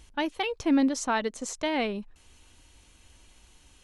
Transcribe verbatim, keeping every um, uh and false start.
I thanked him and decided to stay.